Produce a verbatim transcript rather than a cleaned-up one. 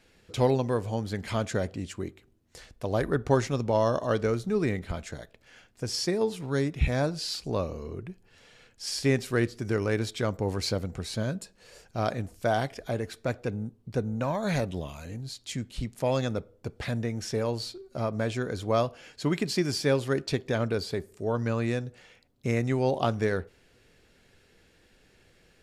Total number of homes in contract each week. The light red portion of the bar are those newly in contract. The sales rate has slowed since rates did their latest jump over seven percent. Uh, in fact, I'd expect the, the N A R headlines to keep falling on the, the pending sales uh, measure as well. So we could see the sales rate tick down to, say, four million annual on their